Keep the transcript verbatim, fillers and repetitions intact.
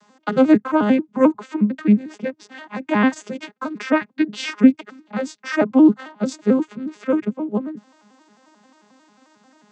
Another cry broke from between his lips, a ghastly, contracted shriek, as treble as though from the throat of a woman.